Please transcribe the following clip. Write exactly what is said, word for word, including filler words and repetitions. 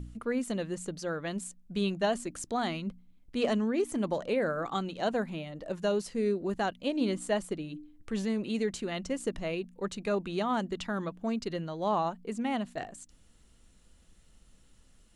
reason of this observance being thus explained, the unreasonable error, on the other hand, of those who, without any necessity, presume either to anticipate or to go beyond the term appointed in the law is manifest.